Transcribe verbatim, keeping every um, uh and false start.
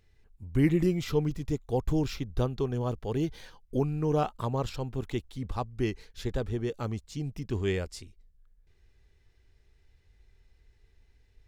Building সমিতিতে কঠোর সিদ্ধান্ত নেওয়ার পরে অন্যরা আমার সম্পর্কে কী ভাববে সেটা ভেবে আমি চিন্তিত হয়ে আছি।